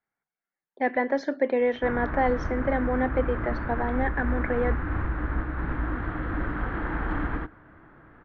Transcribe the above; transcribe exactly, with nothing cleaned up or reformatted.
La planta superior es remata al centre amb una petita espadanya amb un rellotge.